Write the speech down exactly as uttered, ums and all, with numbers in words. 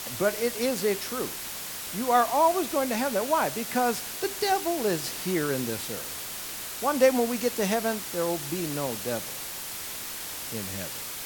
But it is a truth. You are always going to have that. Why? Because the devil is here in this earth. One day when we get to heaven, there will be no devil in heaven.